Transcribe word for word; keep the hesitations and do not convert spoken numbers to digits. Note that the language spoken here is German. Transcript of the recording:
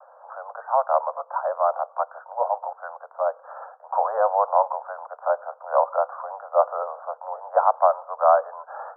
Filme geschaut haben. Also Taiwan hat praktisch nur Hongkong-Filme gezeigt. In Korea wurden Hongkong-Filme gezeigt, hast du ja auch gerade vorhin gesagt, fast nur in Japan, sogar in